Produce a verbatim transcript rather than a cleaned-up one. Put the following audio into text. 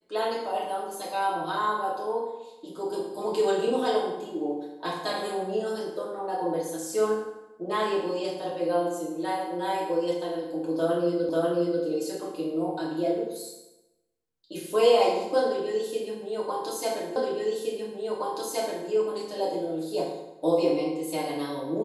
planes para ver de dónde sacábamos agua, todo, y como que, como que volvimos a lo antiguo, a estar reunidos en torno a una conversación. Nadie podía estar pegado al celular, nadie podía estar en el computador ni viendo, computador, ni viendo televisión porque no había luz. Y fue ahí cuando yo dije, Dios mío, ¿cuánto se ha perdido? Yo dije, Dios mío, ¿cuánto se ha perdido con esto de la tecnología? Obviamente se ha ganado mucho.